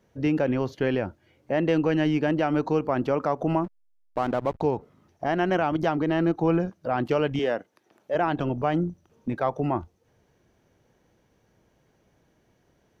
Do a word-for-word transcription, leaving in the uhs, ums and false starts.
dinka ni Australia en den gonya yigan jam kol pan chol ka kuma panda bakok en ane ram jam gen en kol ran chol dier eran tong bany ni ka kuma